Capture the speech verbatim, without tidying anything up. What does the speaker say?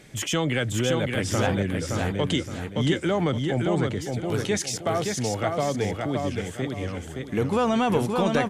Réduction graduelle après cent mille. OK. Là, on me pose la question. Qu'est-ce qui se passe si mon rapport d'impôt est déjà fait? Le gouvernement va vous contacter